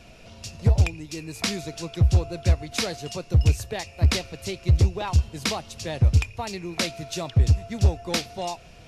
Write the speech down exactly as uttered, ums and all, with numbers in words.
You're only in this music looking for the buried treasure, but the respect I get for taking you out is much better. Find a new lake to jump in, you won't go far.